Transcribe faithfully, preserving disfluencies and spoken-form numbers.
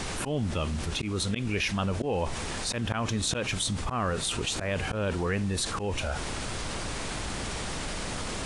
informed them that he was an English man-of-war sent out in search of some pirates which they had heard were in this quarter.